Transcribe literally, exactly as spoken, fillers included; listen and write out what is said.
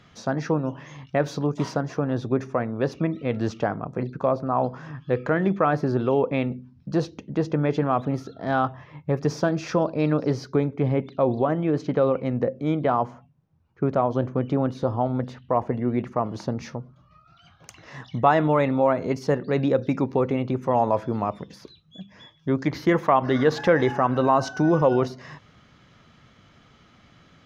Sanisho? No, absolutely. Sanisho is good for investment at this time, my friends, because now the currently price is low, and just just imagine, my friends, uh, if the Sanisho is going to hit a one U S D dollar in the end of two thousand twenty-one, so how much profit you get from the Sanisho? Buy more and more. It's a really a big opportunity for all of you, my friends. You could hear from the yesterday, from the last two hours,